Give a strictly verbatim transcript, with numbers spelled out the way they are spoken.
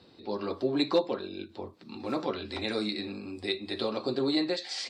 por lo público, por el, por, bueno, por el dinero de, de todos los contribuyentes,